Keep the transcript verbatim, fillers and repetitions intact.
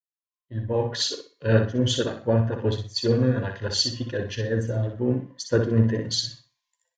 Il Box raggiunse la quarta posizione nella classifica jazz album statunitense.